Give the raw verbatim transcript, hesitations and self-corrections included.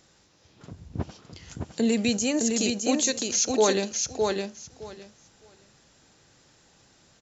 лебединский учат в школе